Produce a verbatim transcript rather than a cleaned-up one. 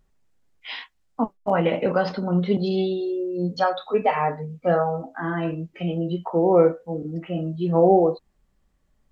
Olha, eu gosto muito de, de autocuidado. Então, ai, um creme de corpo, um creme de rosto.